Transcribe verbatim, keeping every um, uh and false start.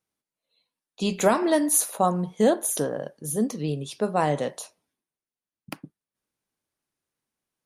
Die Drumlins vom Hirzel sind wenig bewaldet.